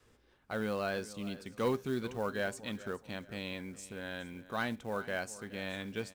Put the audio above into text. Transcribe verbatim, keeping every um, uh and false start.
I realized you need to go through the Torghast intro campaigns, then grind Torghast again, just